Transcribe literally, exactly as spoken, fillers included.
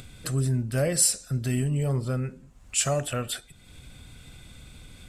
Within days the union then chartered